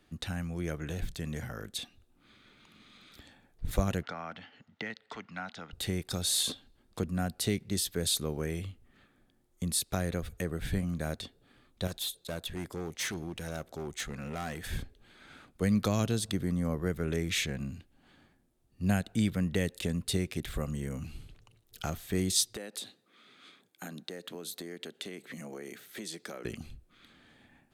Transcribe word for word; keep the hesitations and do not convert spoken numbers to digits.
time we have left in the earth. Father God, death could not have taken us, could not take this vessel away, in spite of everything that that that we go through, that I go through in life. When God has given you a revelation, not even death can take it from you. I faced death, and death was there to take me away physically.